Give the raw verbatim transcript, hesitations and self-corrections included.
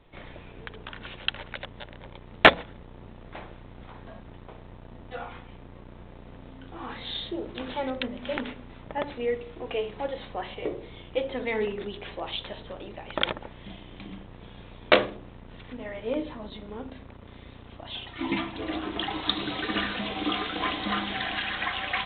Oh, shoot, you can't open the thing. That's weird. Okay, I'll just flush it. It's a very weak flush, just to let you guys know. There it is. I'll zoom up. Flush.